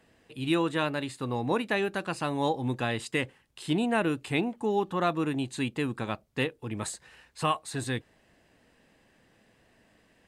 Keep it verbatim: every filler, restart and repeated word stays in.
医療ジャーナリストの森田豊さんをお迎えして気になる健康トラブルについて伺っております。さあ先生、